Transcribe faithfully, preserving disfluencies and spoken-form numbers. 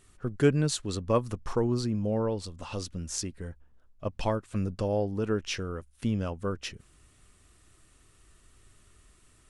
Her goodness was above the prosy morals of the husband-seeker, apart from the dull literature of female virtue.